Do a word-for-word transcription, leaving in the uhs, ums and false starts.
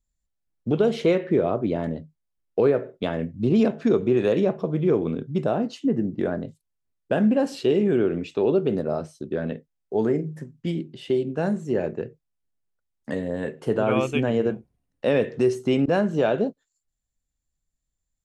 Bu da şey yapıyor abi yani. O yap yani biri yapıyor, birileri yapabiliyor bunu. Bir daha içmedim diyor hani. Ben biraz şeye görüyorum işte o da beni rahatsız ediyor. Yani olayın tıbbi şeyinden ziyade e, İrade tedavisinden ya da gibi. evet desteğinden ziyade